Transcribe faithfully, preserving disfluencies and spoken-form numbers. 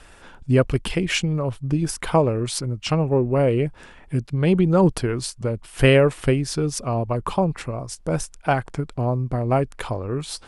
the application of these colors in a general way, it may be noticed that fair faces are by contrast best acted on by light colors,